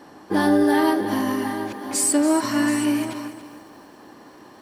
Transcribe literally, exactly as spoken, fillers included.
La la la, so high.